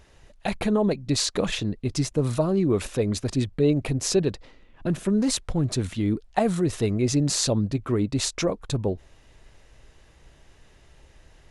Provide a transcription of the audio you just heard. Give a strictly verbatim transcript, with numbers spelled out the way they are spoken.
Economic discussion, it is the value of things that is being considered, and from this point of view, everything is in some degree destructible.